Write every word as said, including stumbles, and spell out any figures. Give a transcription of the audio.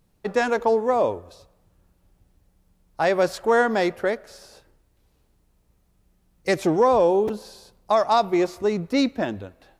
identical rows. I have a square matrix. Its rows are obviously dependent.